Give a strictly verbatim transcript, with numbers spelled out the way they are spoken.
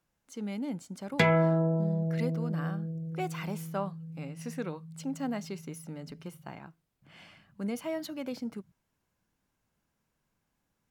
쯤에는 진짜로 음, 그래도 나 꽤 잘했어. 예, 스스로 칭찬하실 수 있으면 좋겠어요. 오늘 사연 소개되신 두